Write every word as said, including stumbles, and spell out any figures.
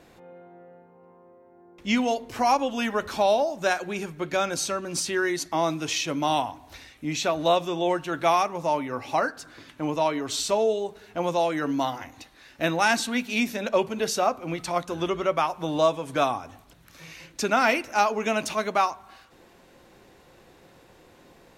You will probably recall that we have begun a sermon series on the Shema. You shall love the Lord your God with all your heart and with all your soul and with all your mind. And last week, Ethan opened us up and we talked a little bit about the love of God. Tonight, uh, we're going to talk about